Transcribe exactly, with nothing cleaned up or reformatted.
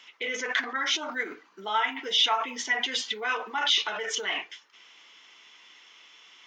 It is a commercial route lined with shopping centres throughout much of its length.